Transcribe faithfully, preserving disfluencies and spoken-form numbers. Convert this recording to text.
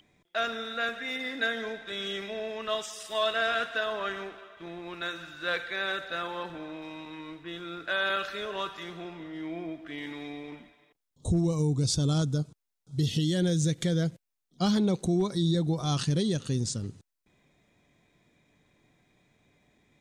الذين يقيمون الصلاة ويؤتون الزكاة وهم بالآخرة هم يوقنون كوا أوغا صلاة بحيانا زكاة أهنا كوا إيجو آخر يقينسا